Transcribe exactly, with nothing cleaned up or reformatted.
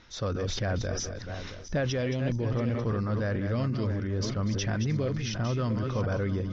صادر کرده است. در جریان بحران کرونا در ایران، جمهوری اسلامی چندین بار پیشنهاد آمریکا برای